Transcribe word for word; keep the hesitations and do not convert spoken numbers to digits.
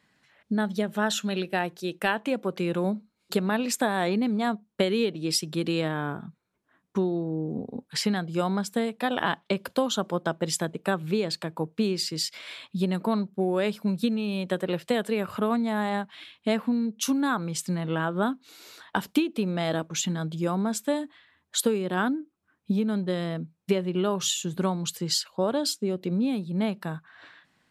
Να διαβάσουμε λιγάκι κάτι από τη Ρου και μάλιστα είναι μια περίεργη συγκυρία που συναντιόμαστε. Καλά, εκτός από τα περιστατικά βίας, κακοποίησης γυναικών που έχουν γίνει τα τελευταία τρία χρόνια, έχουν τσουνάμι στην Ελλάδα. Αυτή τη μέρα που συναντιόμαστε στο Ιράν γίνονται διαδηλώσεις στους δρόμους της χώρας, διότι μία γυναίκα